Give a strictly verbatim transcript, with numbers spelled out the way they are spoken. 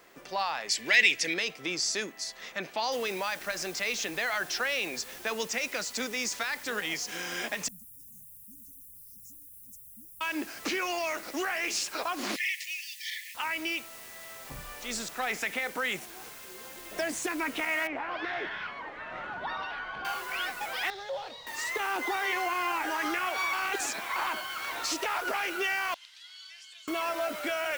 supplies ready to make these suits. And following my presentation, there are trains that will take us to these factories. And to one pure race of people. I need... Jesus Christ, I can't breathe. They're suffocating, help me! Everyone, stop where you are! Everyone, no, stop! Stop right now! This does not look good!